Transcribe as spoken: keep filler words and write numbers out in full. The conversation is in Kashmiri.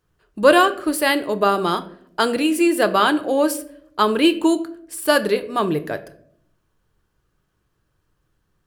براک حسین اوباما انگریزی زبان اوس امریکہُک صدرِ مملکت۔